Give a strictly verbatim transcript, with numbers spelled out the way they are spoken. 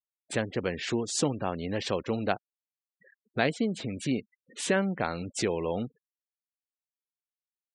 将这本书送到您的手中的。来信请寄香港九龙